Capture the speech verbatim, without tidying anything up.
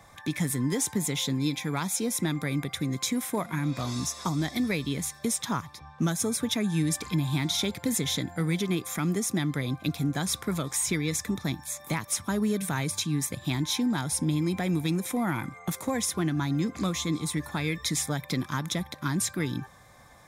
because in this position, the interosseous membrane between the two forearm bones, ulna and radius, is taut. Muscles which are used in a handshake position originate from this membrane and can thus provoke serious complaints. That's why we advise to use the hand-shoe mouse mainly by moving the forearm. Of course, when a minute motion is required to select an object on screen,